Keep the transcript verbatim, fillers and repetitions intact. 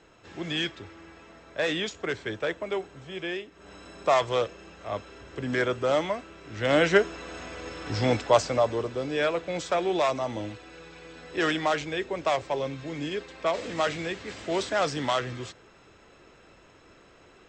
Bonito. É isso, prefeito. Aí quando eu virei, tava a primeira dama, Janja, junto com a senadora Daniela, com o celular na mão. Eu imaginei, quando estava falando bonito e tal, imaginei que fossem as imagens dos